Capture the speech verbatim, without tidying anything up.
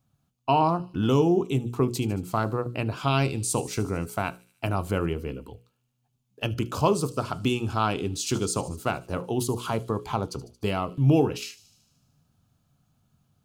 are low in protein and fiber and high in salt, sugar, and fat, and are very available. And because of the being high in sugar, salt, and fat, they're also hyper palatable. They are moreish.